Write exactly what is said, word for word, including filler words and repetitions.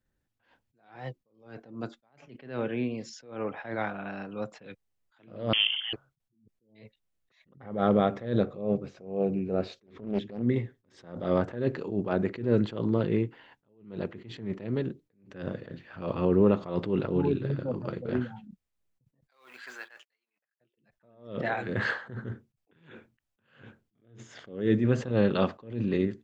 لأ عاش والله، طب ما تبعت لي كده وريني الصور والحاجة على الواتساب، اه، خليني. ماشي. هبقى ابعتها لك. اه بس هو ال- عشان التليفون مش جنبي، بس هبقى ابعتها لك. وبعد كده ان شاء الله ايه، اول ما الابلكيشن يتعمل انت يعني هوريه لك على طول، أول اول ما يبدأ ما يبقى تلاقيه اخر. عندي، أول يوزر هتلاقيني دخلت الأكونت اه بتاعك. بس فهي دي مثلا الافكار اللي ايه